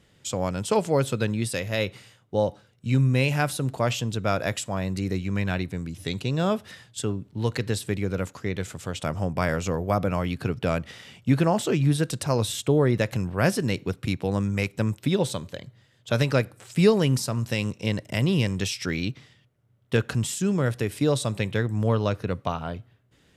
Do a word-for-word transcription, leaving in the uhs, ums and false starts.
so on and so forth. So then you say, hey, well, you may have some questions about X, Y, and Z that you may not even be thinking of. So look at this video that I've created for first-time home buyers, or a webinar you could have done. You can also use it to tell a story that can resonate with people and make them feel something. So I think like feeling something in any industry, the consumer, if they feel something, they're more likely to buy